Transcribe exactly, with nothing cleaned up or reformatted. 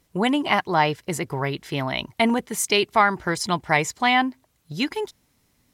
Winning at life is a great feeling. And with the State Farm Personal Price Plan, you can